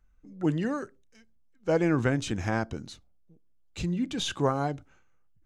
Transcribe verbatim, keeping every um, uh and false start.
when you're that intervention happens, can you describe